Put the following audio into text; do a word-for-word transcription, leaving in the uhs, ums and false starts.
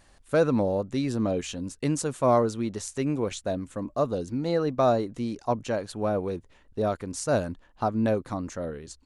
Furthermore, these emotions, insofar as we distinguish them from others merely by the objects wherewith they are concerned, have no contraries.